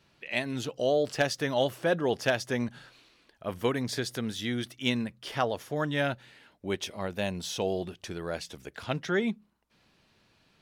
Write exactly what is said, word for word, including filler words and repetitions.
ends all testing, all federal testing of voting systems used in California, which are then sold to the rest of the country.